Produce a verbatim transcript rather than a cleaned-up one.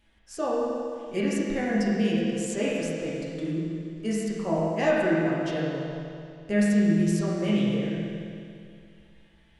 So, it is apparent to me that the safest thing to do is to call everyone General. There seem to be so many here.